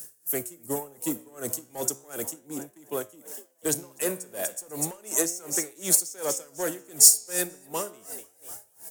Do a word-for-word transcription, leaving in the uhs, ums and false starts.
and keep growing and keep growing and keep multiplying and keep meeting people and keep, there's no end to that. So the money is something, he used to say all the time, bro, you can spend money.